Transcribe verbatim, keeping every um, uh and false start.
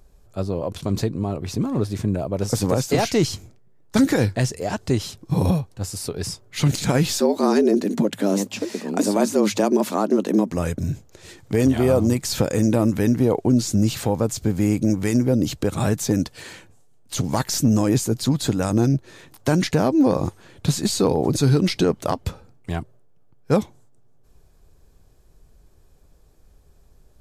Also ob es beim zehnten Mal, ob ich es immer noch lustig finde, aber das, also, das ehrt dich. Danke. Es ehrt dich, oh. dass es so ist. Schon gleich so rein in den Podcast. Ja, also weißt du, Sterben auf Raten wird immer bleiben. Wenn ja. wir nichts verändern, wenn wir uns nicht vorwärts bewegen, wenn wir nicht bereit sind zu wachsen, Neues dazu zu lernen, dann sterben wir. Das ist so. Unser Hirn stirbt ab. Ja. Ja.